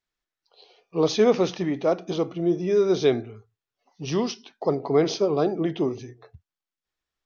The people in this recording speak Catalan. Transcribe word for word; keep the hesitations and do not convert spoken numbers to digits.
La seva festivitat és el primer dia de desembre, just quan comença l'any litúrgic.